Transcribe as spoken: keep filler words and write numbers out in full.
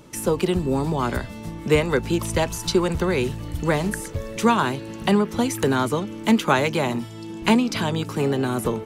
Soak it in warm water. Then repeat steps two and three, rinse, dry, and replace the nozzle and try again. Anytime you clean the nozzle,